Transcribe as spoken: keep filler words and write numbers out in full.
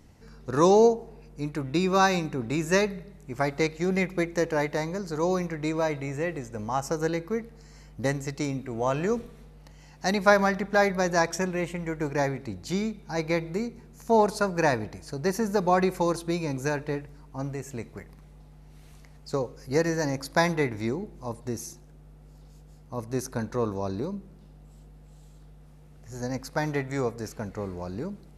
rho into dy into dz. If I take unit width at right angles, rho into dy dz is the mass of the liquid, density into volume, and if I multiply it by the acceleration due to gravity g, I get the force of gravity. So, this is the body force being exerted on this liquid. So, here is an expanded view of this of this control volume. This is an expanded view of this control volume.